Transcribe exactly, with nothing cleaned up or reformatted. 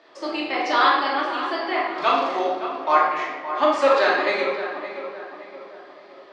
दोस्तों की पहचान करना सीख सकते हैं। नम को पार्टनरशिप हम सब जानते हैं कि